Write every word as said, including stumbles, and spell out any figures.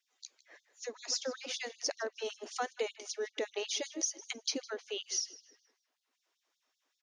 The restorations are being funded through donations and tour fees.